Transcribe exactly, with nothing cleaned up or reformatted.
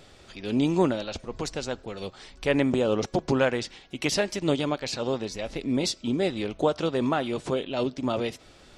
ninguna de las propuestas de acuerdo que han enviado los populares y que Sánchez no llama Casado desde hace mes y medio. El cuatro de mayo fue la última vez